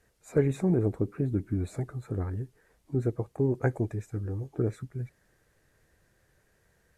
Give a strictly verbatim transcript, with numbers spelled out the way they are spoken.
S'agissant des entreprises de plus de cinquante salariés, nous apportons incontestablement de la souplesse.